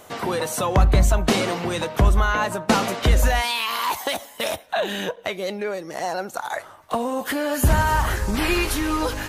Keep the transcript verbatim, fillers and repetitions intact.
Quitter, so I guess I'm getting with her. Close my eyes, about to kiss her. I can't do it, man, I'm sorry. Oh, cause I need you